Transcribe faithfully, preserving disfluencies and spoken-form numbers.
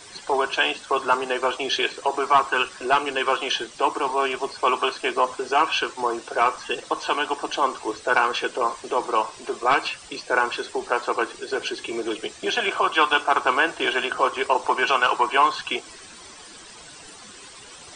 społeczeństwo, dla mnie najważniejszy jest obywatel, dla mnie najważniejsze jest dobro województwa lubelskiego. Zawsze w mojej pracy od samego początku starałem się to dobro dbać i starałem się współpracować ze wszystkimi ludźmi. Jeżeli chodzi o departamenty, jeżeli chodzi o powierzone obowiązki,